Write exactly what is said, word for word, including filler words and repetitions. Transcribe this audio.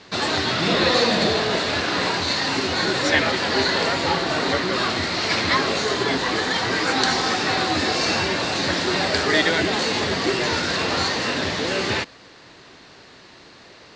What are you doing?